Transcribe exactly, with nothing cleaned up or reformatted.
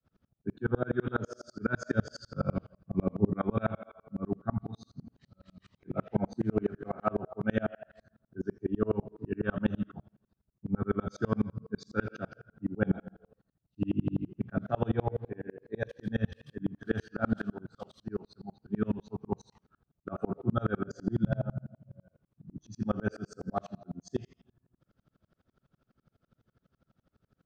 Le quiero dar yo las gracias uh, a la gobernadora Maru Campos, uh, que la he conocido y he trabajado con ella desde que yo llegué a México. Una relación estrecha y buena. Y encantado yo que ella tiene el interés grande en los Estados Unidos. Hemos tenido nosotros la fortuna de recibirla muchísimas veces en Washington, D C